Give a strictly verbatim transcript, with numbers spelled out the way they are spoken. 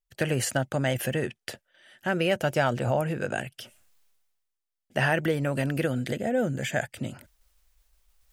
och lyssnat på mig förut. Han vet att jag aldrig har huvudvärk. Det här blir nog en grundligare undersökning.